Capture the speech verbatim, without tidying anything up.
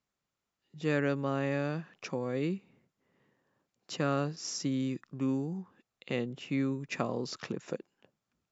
Jeremiah Choy Chia Shi Lu and Hugh Charles Clifford